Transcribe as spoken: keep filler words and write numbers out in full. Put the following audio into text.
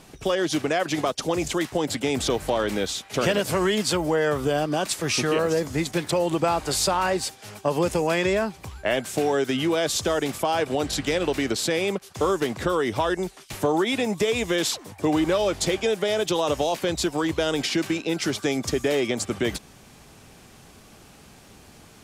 players who've been averaging about twenty-three points a game so far in this tournament. Kenneth Faried's aware of them, that's for sure. Yes. He's been told about the size of Lithuania. And for the U S starting five, once again, it'll be the same. Irving, Curry, Harden, Faried, and Davis, who we know have taken advantage. A lot of offensive rebounding, should be interesting today against the Big